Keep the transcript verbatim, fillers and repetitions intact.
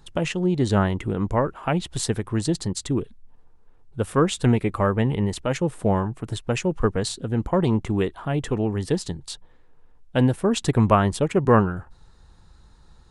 specially designed to impart high specific resistance to it. The first to make a carbon in a special form for the special purpose of imparting to it high total resistance, and the first to combine such a burner